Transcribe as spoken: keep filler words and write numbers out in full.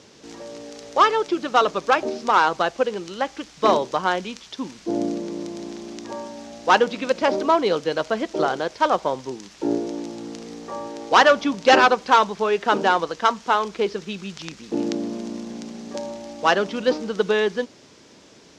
Why don't you develop a bright smile by putting an electric bulb behind each tooth? Why don't you give a testimonial dinner for Hitler in a telephone booth? Why don't you get out of town before you come down with a compound case of heebie-jeebies? Why don't you listen to the birds and...